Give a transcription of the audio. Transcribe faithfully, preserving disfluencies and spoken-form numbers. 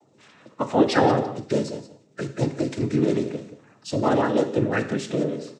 Before John, the desert, and people can do anything. So why not let them write their stories?